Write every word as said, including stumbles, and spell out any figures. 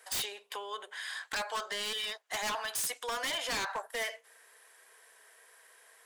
e tudo, para poder realmente se planejar, porque